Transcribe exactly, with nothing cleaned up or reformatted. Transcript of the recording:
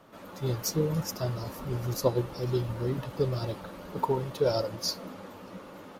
The ensuing standoff was resolved by being very diplomatic, according to Adams.